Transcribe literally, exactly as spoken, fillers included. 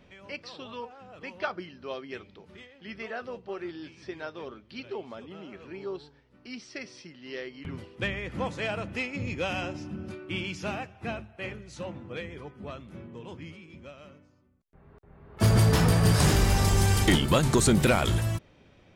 Éxodo de Cabildo Abierto, liderado por el senador Guido Manini Ríos y Cecilia Aguiluz. De José Artigas, y sácate el sombrero cuando lo digas. El Banco Central